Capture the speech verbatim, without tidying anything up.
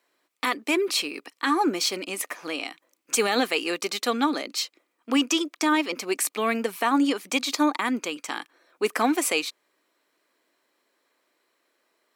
At BIMTube, our mission is clear: to elevate your digital knowledge. We deep dive into exploring the value of digital and data with conversations